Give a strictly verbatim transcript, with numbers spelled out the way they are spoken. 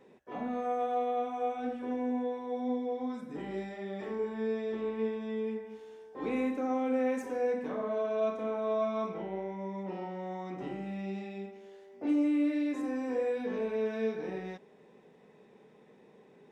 Agnus Dei, qui tolles peccata mundi, miserere